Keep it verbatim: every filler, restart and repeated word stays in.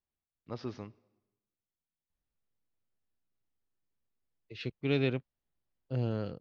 Nasılsın? Teşekkür ederim. Ee,